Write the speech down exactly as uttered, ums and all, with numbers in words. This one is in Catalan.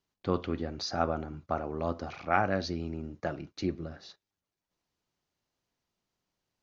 Tot ho llançaven en paraulotes rares i inintel·ligibles.